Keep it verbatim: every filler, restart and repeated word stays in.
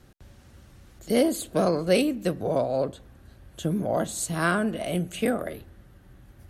This will lead the world to more sound and fury.